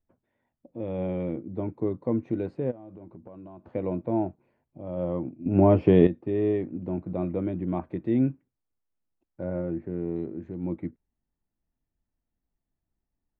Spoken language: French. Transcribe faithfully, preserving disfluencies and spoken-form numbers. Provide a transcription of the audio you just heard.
Euh, donc, euh, comme tu le sais, hein, donc pendant très longtemps, euh, moi j'ai été donc dans le domaine du marketing. Euh, je, je m'occupe